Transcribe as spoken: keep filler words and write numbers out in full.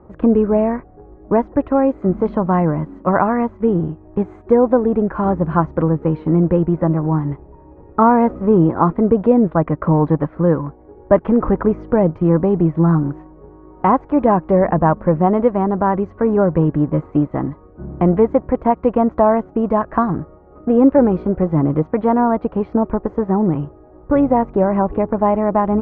can be rare, respiratory syncytial virus, or R S V, is still the leading cause of hospitalization in babies under one. R S V often begins like a cold or the flu, but can quickly spread to your baby's lungs. Ask your doctor about preventative antibodies for your baby this season, and visit protect against R S V dot com. The information presented is for general educational purposes only. Please ask your healthcare provider about any